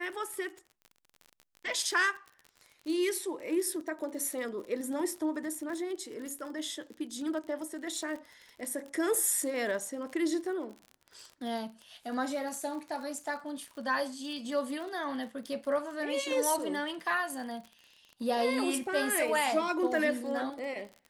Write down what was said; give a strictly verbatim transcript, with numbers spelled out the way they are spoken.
é você deixar. E isso isso está acontecendo. Eles não estão obedecendo a gente. Eles estão pedindo até você deixar essa canseira. Você não acredita, não. É, é uma geração que talvez está com dificuldade de, de ouvir o não, né? Porque provavelmente isso. não ouve não em casa, né? E aí é, ele pais pensa, ué, jogam o telefone. É.